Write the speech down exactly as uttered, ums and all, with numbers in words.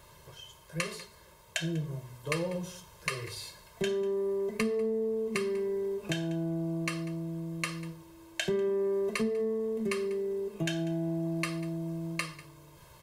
dos, tres, uno, dos, tres.